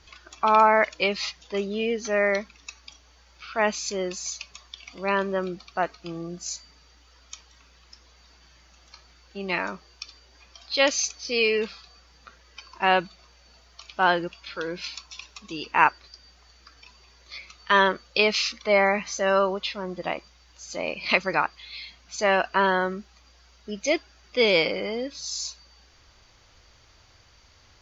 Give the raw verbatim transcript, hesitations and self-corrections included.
are if the user presses random buttons, you know, just to uh, bug proof the app. Um, if there, so which one did I say? I forgot. So um, we did this.